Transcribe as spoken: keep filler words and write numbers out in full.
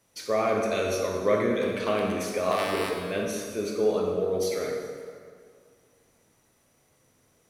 described as a rugged and kindly Scot with immense physical and moral strength.